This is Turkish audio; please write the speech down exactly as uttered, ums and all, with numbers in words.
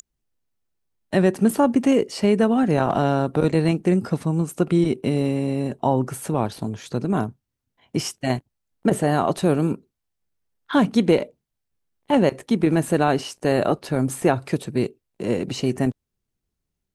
Evet, mesela bir de şey de var ya, e, böyle renklerin kafamızda bir e, algısı var sonuçta, değil mi? İşte mesela atıyorum, ha gibi, evet gibi, mesela işte atıyorum siyah kötü bir e, bir şey.